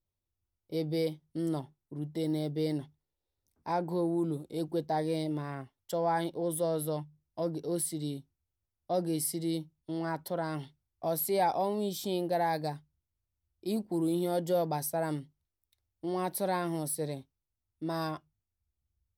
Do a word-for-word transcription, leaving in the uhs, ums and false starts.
ebe m nọ rute n'ebe ị nọ. Agụụ ụlọ ekwetaghị ma chọwa ụzọ ọzọ o siri ọ ga-esiri nwa atụrụ ahụ. Ọ sị ya, ọnwa isii gara aga i kwuru ihe ọjọọ gbasara m. Nwa atụrụ ahụ sịrị, ma